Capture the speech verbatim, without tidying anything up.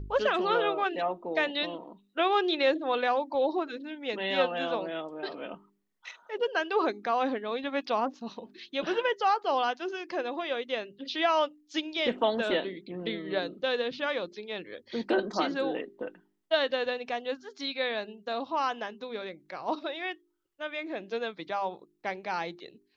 我想说，如果你感觉、嗯，如果你连什么辽国或者是缅甸这种，没有没有没有没有，哎、欸，这难度很高哎、欸，很容易就被抓走，也不是被抓走啦，就是可能会有一点需要经验的旅旅人，对对，需要有经验的人，跟团之类的，对对对，你感觉自己一个人的话难度有点高，因为那边可能真的比较尴尬一点。